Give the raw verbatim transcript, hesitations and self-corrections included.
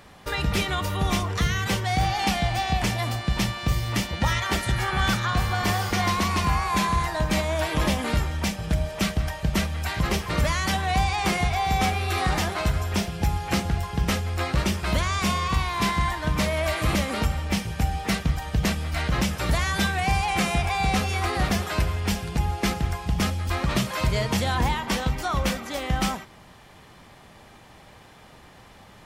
Did you have to go to jail?